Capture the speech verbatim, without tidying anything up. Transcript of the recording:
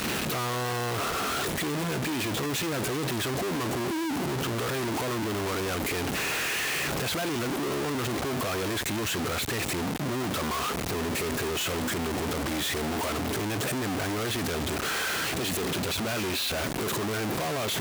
Kyllä nämä biisit on sieltä jotenkin, se on kumma, kun reilun kolmenkymmenen vuoden jälkeen. Tässä välillä Oinosen Kukaan ja Liski Jussin kanssa tehtiin muutama tämmöinen keikka, jossa oli kymmenkunta biisiä mukana, mutta ei näitä enempää jo esitelty, esitetty tässä välissä. Nyt kun näin palas